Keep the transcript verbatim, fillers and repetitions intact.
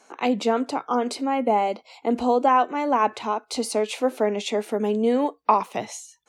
I jumped onto my bed and pulled out my laptop to search for furniture for my new office.